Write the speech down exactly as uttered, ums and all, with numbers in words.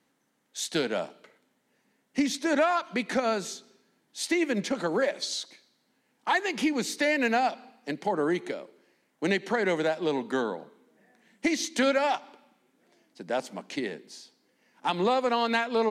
stood up. He stood up because Stephen took a risk. I think he was standing up in Puerto Rico when they prayed over that little girl. He stood up. Said, that's my kids. I'm loving on that little